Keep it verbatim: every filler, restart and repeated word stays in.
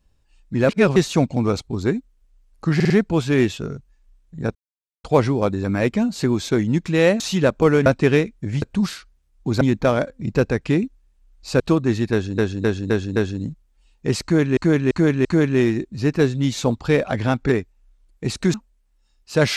Mais la première question qu'on doit se poser, que j'ai posée ce, il y a trois jours à des Américains, c'est au seuil nucléaire. Si la Pologne a intérêt vite touche aux États-Unis est attaquée, ça tourne des États-Unis. Est-ce que les, que les, que les, que les États-Unis sont prêts à grimper? Est-ce que, sachant